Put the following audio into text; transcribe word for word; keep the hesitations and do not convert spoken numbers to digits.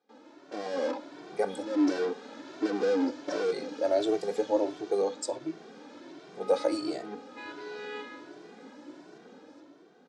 آه جامدة. أنا عايز أقولك إن في حوار قلته كده واحد صاحبي وده حقيقي يعني.